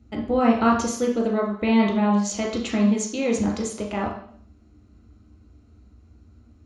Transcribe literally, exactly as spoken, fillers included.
That boy ought to sleep with a rubber band around his head to train his ears not to stick out.